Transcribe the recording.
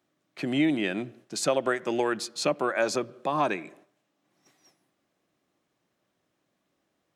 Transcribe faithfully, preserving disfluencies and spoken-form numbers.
communion, to celebrate the Lord's Supper as a body.